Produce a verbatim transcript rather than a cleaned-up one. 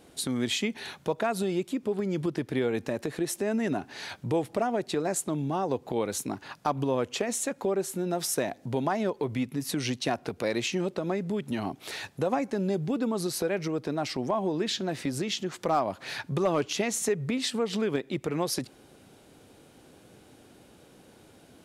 В цьому вірші показує, які повинні бути пріоритети християнина. Бо вправа тілесно мало корисна, а благочестя корисне на все, бо має обітницю життя теперішнього та майбутнього. Давайте не будемо зосереджувати нашу увагу лише на фізичних вправах. Благочестя більш важливе і приносить